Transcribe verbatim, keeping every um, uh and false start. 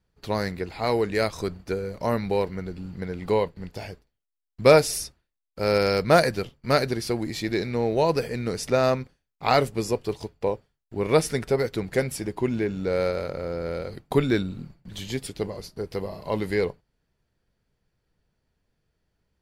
تراينجل، حاول ياخد ارم بار من ال من الجارد من تحت، بس آه ما قدر ما قدر يسوي اشي، لانه واضح انه اسلام عارف بالضبط الخطة، والرسلينج تبعته مكنسلة كل ال كل الجوجيتسو تبع تبع اوليفيرا.